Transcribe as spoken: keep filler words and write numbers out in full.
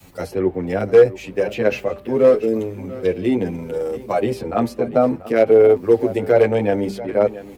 Castelul Huniade și de aceeași factură în Berlin, în Paris, în Amsterdam, chiar locuri din care noi ne-am inspirat